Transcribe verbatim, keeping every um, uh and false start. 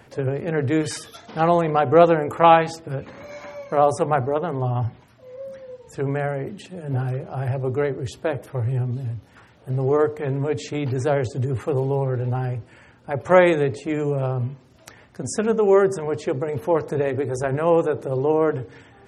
to introduce not only my brother in Christ, but, but also my brother-in-law through marriage. And I, I have a great respect for him and, and the work in which he desires to do for the Lord. And I, I pray that you um, consider the words in which you'll bring forth today, because I know that the Lord